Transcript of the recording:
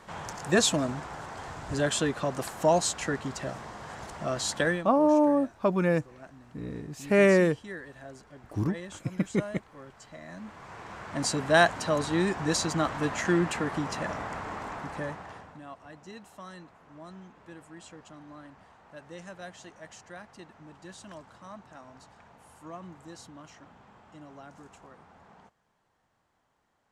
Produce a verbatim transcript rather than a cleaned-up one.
This one is actually called the false turkey tail. Uh, Stereomostrrea. 어, 화분에 새 here it has a grayish underside or a tan, and so that tells you this is not the true turkey tail. Okay. Now I did find one bit of research online that they have actually extracted medicinal compounds from this mushroom in a laboratory.